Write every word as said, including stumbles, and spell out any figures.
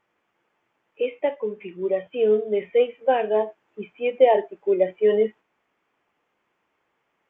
Esta configuración de seis barras y siete articulaciones